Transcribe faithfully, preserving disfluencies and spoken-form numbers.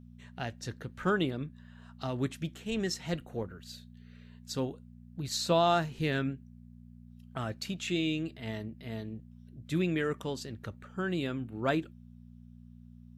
uh, to Capernaum, uh, which became his headquarters. So we saw him uh, teaching and and doing miracles in Capernaum right